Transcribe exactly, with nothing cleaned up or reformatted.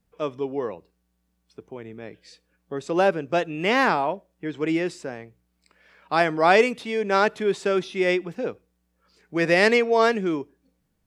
of the world. That's the point he makes. Verse eleven, but now, here's what he is saying. I am writing to you not to associate with who? With anyone who